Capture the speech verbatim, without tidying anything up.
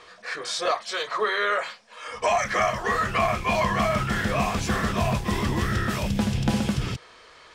'Cause acting queer, I can't remember any answer that